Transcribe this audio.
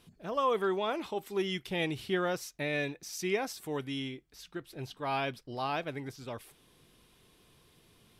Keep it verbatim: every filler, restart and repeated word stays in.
Hello, everyone. Hopefully you can hear us and see us for the Scripts and Scribes Live. I think this is our